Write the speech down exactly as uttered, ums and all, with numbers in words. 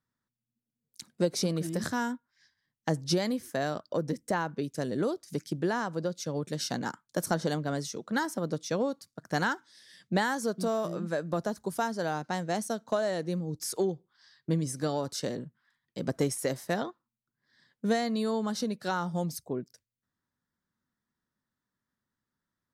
וכשהיא okay. נפתחה, אז ג'ניפר הודתה בהתעללות, וקיבלה עבודות שירות לשנה. אתה צריכה לשלם גם איזשהו כנס, עבודות שירות, בקטנה. מאז אותו, okay. באותה תקופה של אלפיים ועשר, כל הילדים הוצאו ממסגרות של בתי ספר, ונהיו מה שנקרא הום סקולד.